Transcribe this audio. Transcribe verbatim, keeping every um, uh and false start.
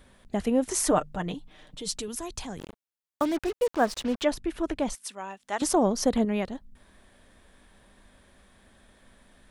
Nothing of the sort, Bunny. Just do as I tell you. Only bring your gloves to me just before the guests arrive. That is all, said Henrietta.